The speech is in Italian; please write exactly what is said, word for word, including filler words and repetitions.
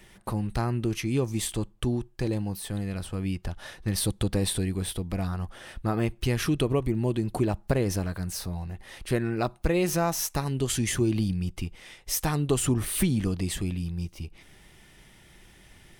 contandoci. Io ho visto tutte le emozioni della sua vita nel sottotesto di questo brano, ma mi è piaciuto proprio il modo in cui l'ha presa la canzone, cioè l'ha presa stando sui suoi limiti, stando sul filo dei suoi limiti.